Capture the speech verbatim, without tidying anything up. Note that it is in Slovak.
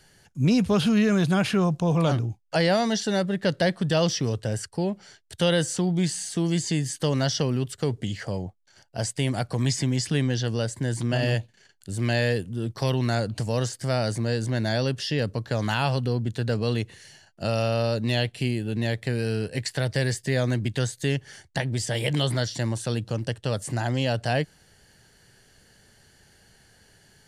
My posudzujeme z našeho pohľadu. A ja mám ešte napríklad takú ďalšiu otázku, ktorá súvis, súvisí s tou našou ľudskou pýchou a s tým, ako my si myslíme, že vlastne sme, sme koruna tvorstva a sme, sme najlepší a pokiaľ náhodou by teda boli uh, nejaký, nejaké extraterestriálne bytosti, tak by sa jednoznačne museli kontaktovať s nami a tak.